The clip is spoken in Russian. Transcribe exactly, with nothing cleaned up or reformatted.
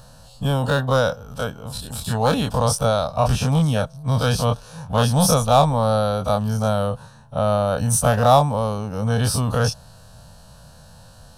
Ну, как бы, в, в теории просто, а почему нет? Ну, то есть, вот, возьму, создам, э, там, не знаю, Инстаграм, э, нарисую красиво.